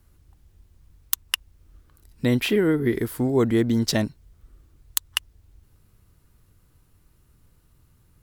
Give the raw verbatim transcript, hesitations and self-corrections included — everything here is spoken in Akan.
Nantwie rewe afuw wɔ dua bi nkyɛn.